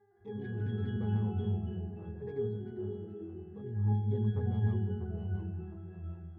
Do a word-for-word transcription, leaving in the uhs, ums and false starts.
It was about how, uh, I think it was, uh, let me know, again, we talked about how